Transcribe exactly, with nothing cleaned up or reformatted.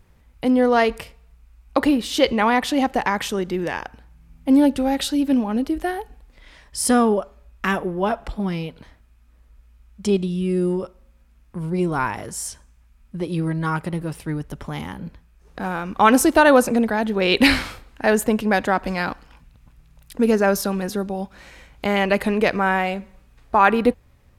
And you're like, okay, shit, now I actually have to actually do that. And you're like, do I actually even want to do that? So at what point did you realize that you were not going to go through with the plan? Um, honestly thought I wasn't going to graduate. I was thinking about dropping out because I was so miserable and I couldn't get my body to